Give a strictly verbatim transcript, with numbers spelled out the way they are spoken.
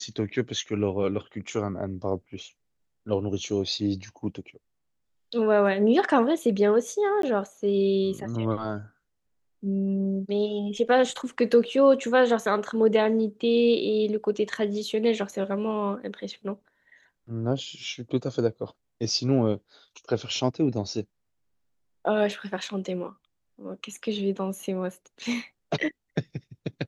Si Tokyo, parce que leur, leur culture, elle, elle me parle plus. Leur nourriture aussi, du coup, Tokyo. Ouais, ouais. New York, en vrai, c'est bien aussi, hein. Genre, c'est... Ça fait... Ouais. Mm, mais, je sais pas, je trouve que Tokyo, tu vois, genre, c'est entre modernité et le côté traditionnel. Genre, c'est vraiment impressionnant. Là, je, je suis tout à fait d'accord. Et sinon, euh, tu préfères chanter ou danser? Euh, je préfère chanter, moi. Moi, qu'est-ce que je vais danser, moi, s'il te plaît?